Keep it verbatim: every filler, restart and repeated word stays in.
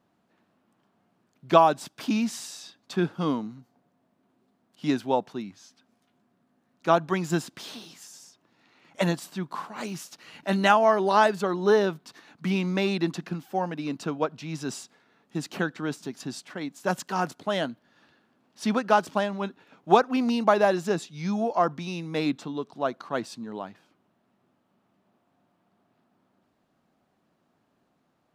God's peace to whom He is well pleased. God brings us peace, and it's through Christ. And now our lives are lived being made into conformity into what Jesus, His characteristics, His traits. That's God's plan. See what God's plan, when, what we mean by that is this: you are being made to look like Christ in your life.